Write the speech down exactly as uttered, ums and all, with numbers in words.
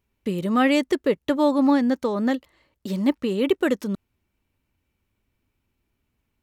പെരുമഴയത്ത് പെട്ടുപോകുമോ എന്ന തോന്നൽ എന്നെ പേടിപ്പെടുത്തുന്നു.